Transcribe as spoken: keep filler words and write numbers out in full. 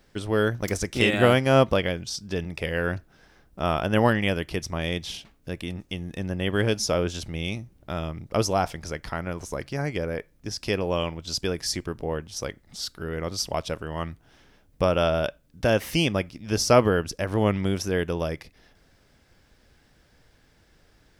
were. Like as a kid yeah. growing up, like I just didn't care. Uh, and there weren't any other kids my age like in, in, in the neighborhood, so I was just me. Um, I was laughing because I kind of was like, yeah, I get it. This kid alone would just be like super bored, just like screw it, I'll just watch everyone. But uh, the theme, like the suburbs, everyone moves there to like